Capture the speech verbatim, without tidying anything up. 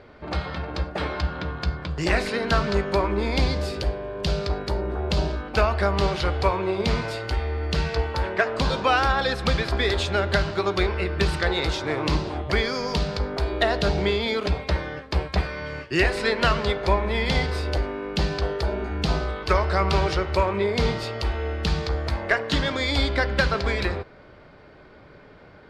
Если нам не помнить, то кому же помнить? Как улыбались мы беспечно, как голубым и бесконечным был этот мир. Если нам не помнить, то кому же помнить, какими мы когда-то были?